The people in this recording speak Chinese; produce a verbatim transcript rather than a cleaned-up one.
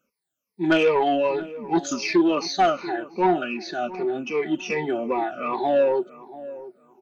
没有，我我只去过上海逛了一下，可能就一天游吧。然后